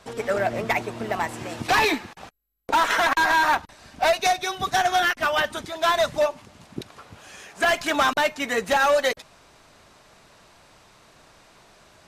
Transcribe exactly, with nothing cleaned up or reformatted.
ki daura inda ake kulle masu laifi. Kai! Ai ke kin bu karban haka wato kin gane ko? Zaki mamaki da jawo da